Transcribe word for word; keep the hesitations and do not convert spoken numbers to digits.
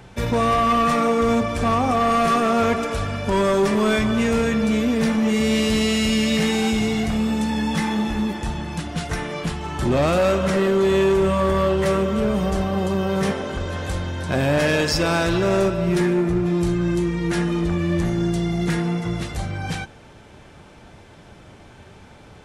Far apart, or when you're near me, love me with all of your heart, as I love you.